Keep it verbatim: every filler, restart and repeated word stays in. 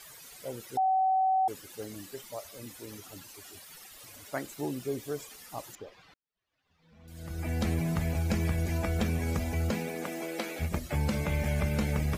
over to the screen and just like entering the competition. Thanks for all you do for us. Up the shop.